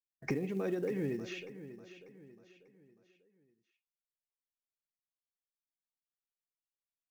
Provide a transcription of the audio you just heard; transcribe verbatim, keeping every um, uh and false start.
Grande maioria das vezes.